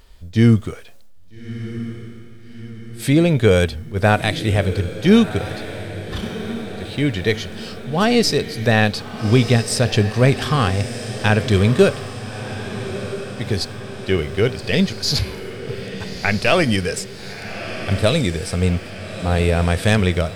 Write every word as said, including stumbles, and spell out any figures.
do good. Feeling good without actually having to do good. It's a huge addiction. Why is it that we get such a great high out of doing good? Because doing good is dangerous. I'm telling you this. I'm telling you this. I mean, my uh, my family got